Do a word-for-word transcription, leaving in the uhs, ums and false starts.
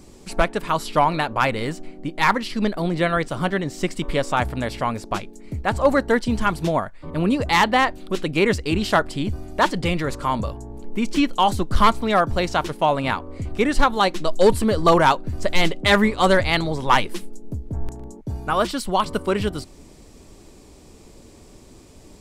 Perspective how strong that bite is, the average human only generates one hundred sixty P S I from their strongest bite. That's over thirteen times more, and when you add that with the gator's eighty sharp teeth, that's a dangerous combo. These teeth also constantly are replaced after falling out. Gators have like the ultimate loadout to end every other animal's life. Now let's just watch the footage of this